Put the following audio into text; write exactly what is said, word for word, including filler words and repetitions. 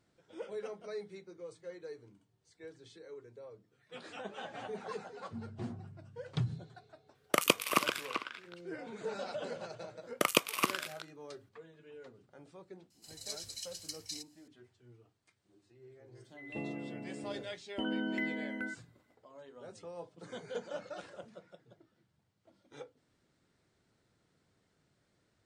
Why don't blind people go skydiving? Scares the shit out of the dog. Great to have you aboard. Brilliant to be here. And fucking best, best of luck to you in the future. We'll see you again next time. Next year. This time next year we'll be millionaires. Alright, Ronnie. Let's hope.